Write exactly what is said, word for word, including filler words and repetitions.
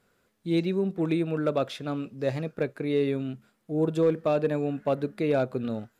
എരിവും പുളിയുമുള്ള ഭക്ഷണം ദഹനപ്രക്രിയയും ഊർജോൽപാദനവും പതുക്കെയാക്കുന്നു.